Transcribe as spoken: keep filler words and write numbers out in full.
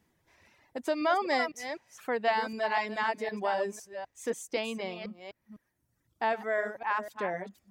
It's a moment for them that I imagine was sustaining ever after.